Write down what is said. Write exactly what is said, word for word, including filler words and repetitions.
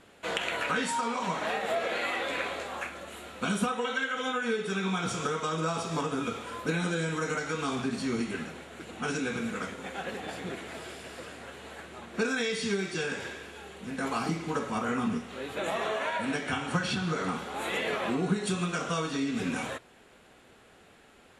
Praise the Lord. മനസ്സാക്കുളക്കര കിടന്നോട് ചോദിച്ചു, എനിക്ക് മനസ്സുണ്ട്. ദാസൻ പറഞ്ഞല്ലോ, പിന്നെ ഞാൻ ഇവിടെ കിടക്കുന്ന അവൻ തിരിച്ചു ചോദിക്കണ്ട, മനസ്സിലെ പിന്നെ കിടക്കും. പിന്നെ യേശു ചോദിച്ച്, നിന്റെ വായി കൂടെ പറയണം, നീ നിന്റെ കൺഫെഷൻ വേണം. ഊഹിച്ചൊന്നും കർത്താവ് ചെയ്യുന്നില്ല.